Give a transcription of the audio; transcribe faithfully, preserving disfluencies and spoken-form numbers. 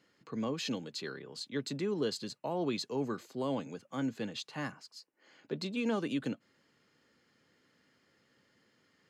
Promotional materials. Your to-do list is always overflowing with unfinished tasks. But did you know that you can